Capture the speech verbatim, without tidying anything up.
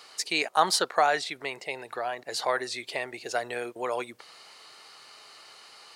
Ski, I'm surprised you've maintained the grind as hard as you can because I know what all you